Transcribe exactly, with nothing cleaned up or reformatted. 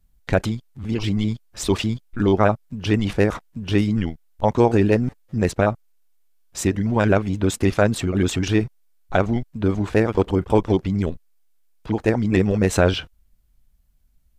Cathy, Virginie, Sophie, Laura, Jennifer, Jane ou encore Hélène, n'est-ce pas? C'est du moins l'avis de Stéphane sur le sujet. À vous de vous faire votre propre opinion. Pour terminer mon message.